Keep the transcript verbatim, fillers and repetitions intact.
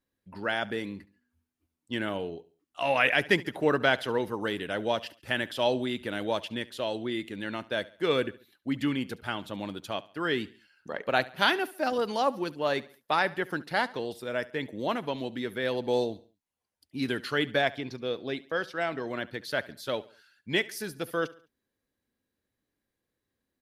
grabbing, you know, oh, I, I think the quarterbacks are overrated. I watched Penix all week and I watched Nix all week and they're not that good. We do need to pounce on one of the top three. Right. But I kind of fell in love with like five different tackles that I think one of them will be available either trade back into the late first round or when I pick second. So Nix is the first